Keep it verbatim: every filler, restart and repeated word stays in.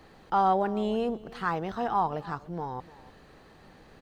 เอ่อวันนี้ถ่ายไม่ค่อยออกเลยค่ะคุณหมอ